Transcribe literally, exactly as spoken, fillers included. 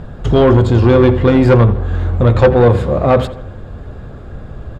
Scores, which is really pleasing, and, and a couple of abs